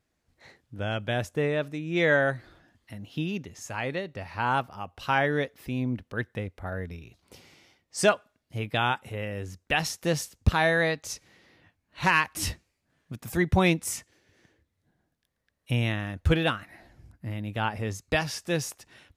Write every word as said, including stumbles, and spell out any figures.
The best day of the year. And he decided to have a pirate-themed birthday party. So he got his bestest pirate hat with the three points and put it on. And he got his bestest